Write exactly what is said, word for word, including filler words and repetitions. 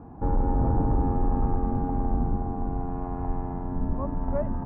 On straight.